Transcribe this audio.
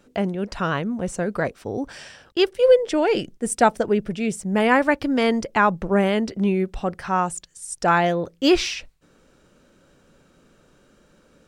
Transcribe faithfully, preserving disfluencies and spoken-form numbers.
and your time. We're so grateful. If you enjoy the stuff that we produce, may I recommend our brand new podcast, Style-ish?